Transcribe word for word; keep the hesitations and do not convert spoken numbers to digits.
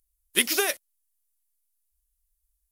行くぜ。